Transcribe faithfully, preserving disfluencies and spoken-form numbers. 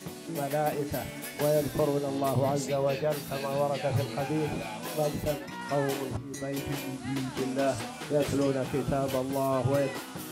الملائكة ويذكرون الله عز وجل كما ورد في الحديث: مجتمع قوم في بيت من بيوت الله يتلون كتاب الله